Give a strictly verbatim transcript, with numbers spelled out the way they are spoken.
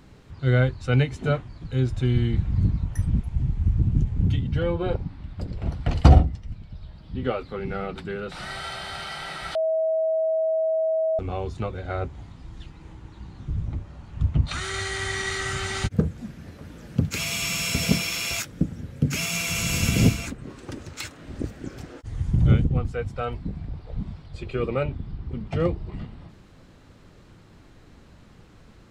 Okay, so next step is to get your drill bit. You guys probably know how to do this. Some holes, not that hard. Okay, once that's done, secure them in with the drill.